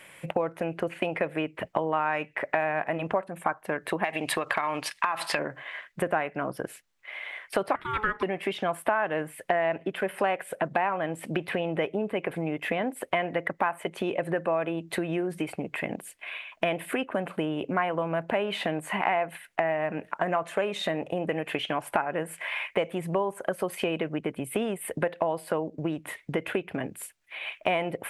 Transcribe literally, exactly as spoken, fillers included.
important to think of it like uh, an important factor to have into account after the diagnosis. So talking about the nutritional status, um, it reflects a balance between the intake of nutrients and the capacity of the body to use these nutrients. And frequently, myeloma patients have um, an alteration in the nutritional status that is both associated with the disease, but also with the treatments. And